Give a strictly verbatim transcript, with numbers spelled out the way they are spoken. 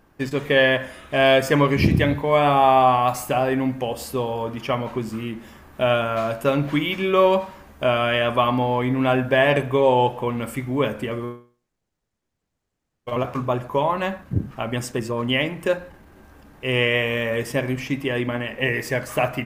Nel senso che eh, siamo riusciti ancora a stare in un posto, diciamo così, eh, tranquillo, eh, eravamo in un albergo con, figurati, avevo letto il balcone, abbiamo speso niente e siamo riusciti a rimanere, e siamo stati